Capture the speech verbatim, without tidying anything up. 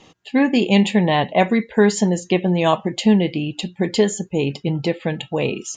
Through the Internet, every person is given the opportunity to participate in different ways.